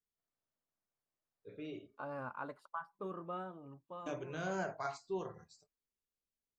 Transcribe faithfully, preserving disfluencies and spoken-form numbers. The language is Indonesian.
Tapi Ah, Alex Pastur bang, lupa ya gua. bener, Pastur.